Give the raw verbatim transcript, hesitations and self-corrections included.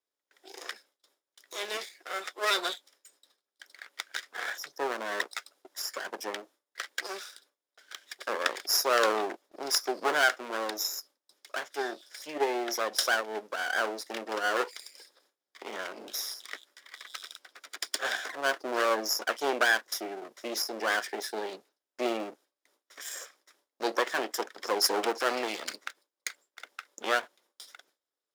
And uh, whatever. Something when I scavenging. Mm. Alright, so basically what happened was, after a few days I decided that I was going to go out, and what happened was, I came back to Beast and Josh basically being, like, they kind of took the place over from me, and yeah.